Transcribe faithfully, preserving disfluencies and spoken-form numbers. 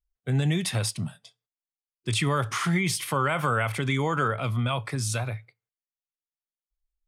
in the New Testament, that you are a priest forever after the order of Melchizedek.